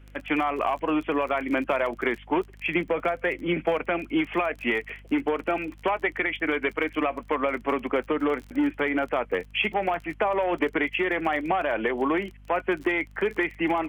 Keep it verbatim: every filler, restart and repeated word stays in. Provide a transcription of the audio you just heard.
național a produselor alimentare au crescut și, din păcate, importăm inflație. Importăm toate creșterile de prețuri la producătorilor din străinătate. Și vom asista la o depreciere mai mare a leului față de cât estima în